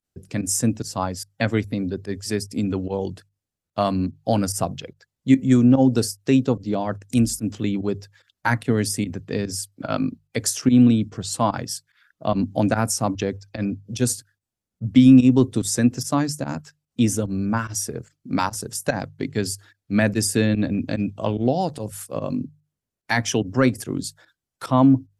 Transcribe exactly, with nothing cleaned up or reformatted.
that can synthesize everything that exists in the world um, on a subject. You, you know the state of the art instantly with accuracy that is um, extremely precise um, on that subject. And just being able to synthesize that is a massive, massive step, because medicine and, and a lot of um, actual breakthroughs come